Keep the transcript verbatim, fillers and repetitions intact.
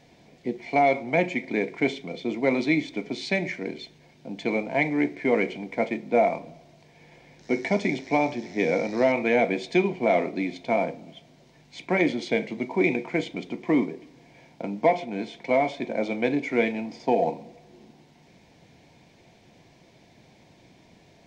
It flowered magically at Christmas as well as Easter for centuries, until an angry Puritan cut it down. But cuttings planted here and round the Abbey still flower at these times. Sprays are sent to the Queen at Christmas to prove it, and botanists class it as a Mediterranean thorn.